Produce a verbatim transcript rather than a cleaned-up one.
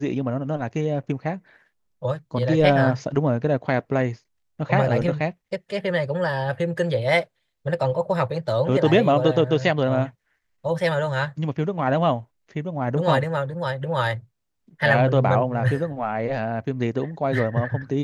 dị nhưng mà nó nó là cái ờ, phim khác. Ủa vậy Còn là cái khác ờ, hả? s- đúng rồi, cái là Quiet Place, nó Ủa khác, mà lại ở cái, nó khác. cái cái phim này cũng là phim kinh dị ấy, mà nó còn có khoa học viễn tưởng Ừ, với tôi biết lại mà, gọi tôi tôi tôi là xem rồi ờ mà. Ủa xem rồi luôn hả? Nhưng mà phim nước ngoài đúng không, phim nước ngoài đúng Đúng rồi, không? đúng rồi, đúng rồi, đúng rồi. Hay Trời là ơi, tôi mình bảo ông là mình phim nước ngoài á hả, phim gì tôi cũng coi rồi mà ông không tin.